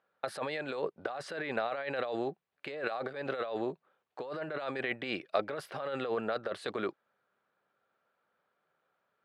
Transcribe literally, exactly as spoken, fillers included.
ఆ సమయంలో దాసరి నారాయణరావు, కె రాఘవేంద్రరావు, కోదండరామిరెడ్డి అగ్రస్థానంలో ఉన్న దర్శకులు.